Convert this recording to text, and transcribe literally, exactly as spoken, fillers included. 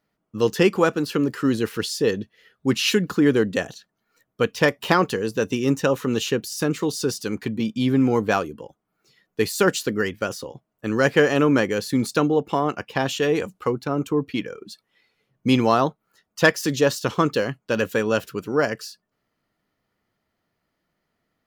They'll take weapons from the cruiser for Sid, which should clear their debt. But Tech counters that the intel from the ship's central system could be even more valuable. They search the great vessel, and Wrecker and Omega soon stumble upon a cache of proton torpedoes. Meanwhile, Tech suggests to Hunter that if they left with Rex,